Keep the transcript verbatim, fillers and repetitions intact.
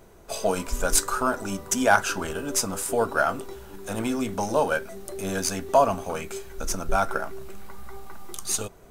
Poik that's currently deactuated. It's in the foreground, and immediately below it is a bottom Hoik that's in the background. So